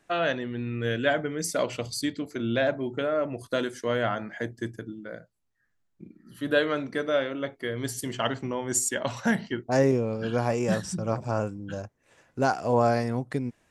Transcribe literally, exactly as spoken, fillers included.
آه يعني من لعب ميسي او شخصيته في اللعب وكده مختلف شويه عن حته ال... في دايما كده يقول لك ميسي مش عارف ان هو ميسي او حاجه كده. ايوه ده حقيقة بصراحة ال... لا هو يعني ممكن